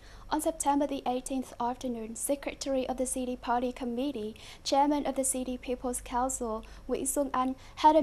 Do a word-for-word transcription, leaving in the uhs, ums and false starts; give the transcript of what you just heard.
On September the eighteenth afternoon, Secretary of the City Party Committee, Chairman of the City People's Council, Nguyễn Xuân Anh, had a